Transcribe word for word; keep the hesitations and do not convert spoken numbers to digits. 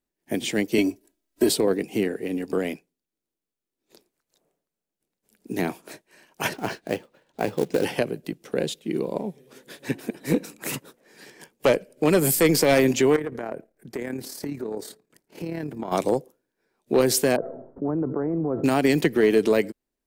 and shrinking this organ here in your brain. Now, I, I, I hope that I haven't depressed you all. But one of the things that I enjoyed about Dan Siegel's hand model was that when the brain was not integrated like